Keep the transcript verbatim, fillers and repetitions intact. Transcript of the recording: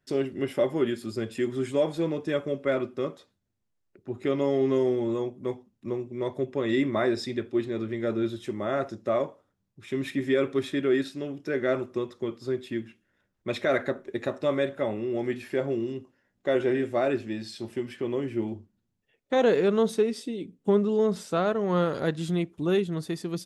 são os meus favoritos, os antigos. Os novos eu não tenho acompanhado tanto, porque eu não, não, não, não, não, não acompanhei mais, assim, depois, né, do Vingadores Ultimato e tal. Os filmes que vieram posterior a isso não entregaram tanto quanto os antigos. Mas, cara, Cap- Capitão América um, Homem de Ferro um, cara, eu já vi várias vezes. São filmes que eu não enjoo. Cara, eu não sei se quando lançaram a, a Disney Plus, não sei se você